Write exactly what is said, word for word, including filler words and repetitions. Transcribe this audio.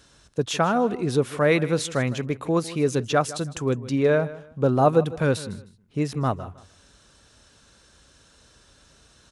The child is afraid of a stranger because he is adjusted to a dear, beloved person, his mother.